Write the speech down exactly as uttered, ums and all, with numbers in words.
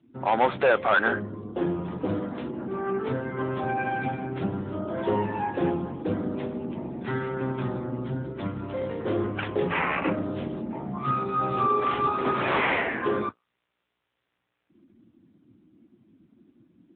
Almost there, partner.